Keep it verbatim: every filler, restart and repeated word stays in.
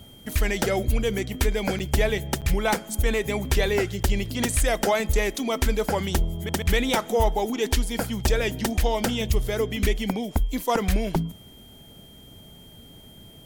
You friend of yo, who they make you play the money galley. Mula, spend it then with jelly. Kini kini say call and tell too much plenty for me. Many are call, but we they choosing few. Jelly, you haul me and Trofero be making move in for the moon.